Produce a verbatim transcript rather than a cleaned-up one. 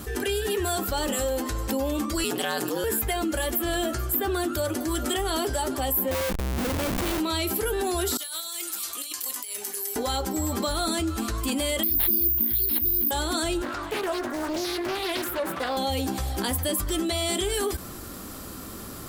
Primăvară, tu-mi pui dragostea în brață, să mă întorc cu drag acasă. Cei mai frumoși ani nu-i putem lua cu bani, tineri stai, te rog cu mine să stai, astăzi când mereu